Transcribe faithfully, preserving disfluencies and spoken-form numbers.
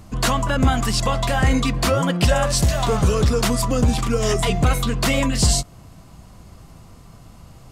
Kommt, wenn man sich Wodka in die Birne klatscht. Beim Radler muss man nicht blasen. Ey, was ne dämliche